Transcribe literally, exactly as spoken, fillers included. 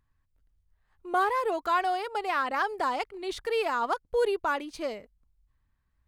મારા રોકાણોએ મને આરામદાયક નિષ્ક્રિય આવક પૂરી પાડી છે.